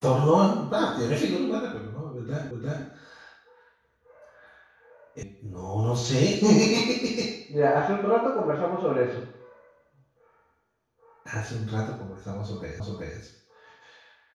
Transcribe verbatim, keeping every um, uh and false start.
Tornó, va, de México, igual, pero no, ¿verdad? ¿Verdad? Eh, no, no sé. Mira, hace un rato conversamos sobre eso. Hace un rato conversamos sobre eso, sobre eso.